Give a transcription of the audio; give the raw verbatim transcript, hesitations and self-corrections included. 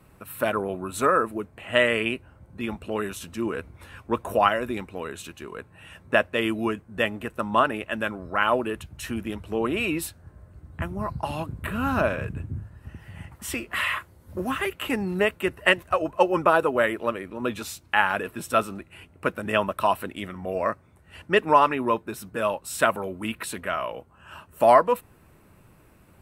the Federal Reserve would pay the employers to do it, require the employers to do it, that they would then get the money and then route it to the employees, and we're all good. See, why can Mick get, and oh, oh, and by the way, let me let me just add, if this doesn't put the nail in the coffin even more, Mitt Romney wrote this bill several weeks ago, far before